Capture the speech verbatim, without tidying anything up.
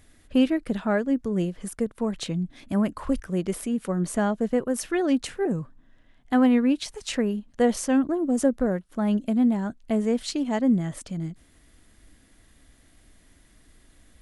Peter could hardly believe his good fortune, and went quickly to see for himself if it was really true. And when he reached the tree, there certainly was a bird flying in and out as if she had a nest in it.